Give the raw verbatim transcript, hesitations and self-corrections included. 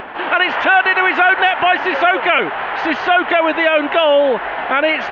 and it's turned into his own net by Sissoko. Sissoko with the own goal, and it's